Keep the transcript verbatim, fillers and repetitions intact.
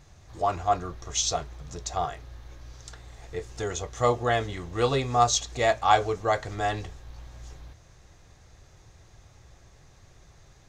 one hundred percent of the time. If there's a program you really must get, I would recommend